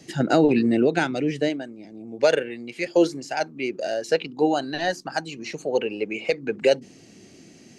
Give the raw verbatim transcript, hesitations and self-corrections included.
بافهم أوي إن الوجع مالوش دايمًا يعني مُبرر، إن في حزن ساعات بيبقى ساكت جوّه الناس ما حدش بيشوفه غير اللي بيحب بجد.